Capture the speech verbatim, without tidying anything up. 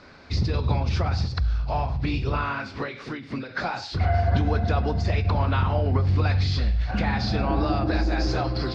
Still gon' trust. Offbeat lines break free from the cusp. Do a double take on our own reflection. Cashing on love, that's that self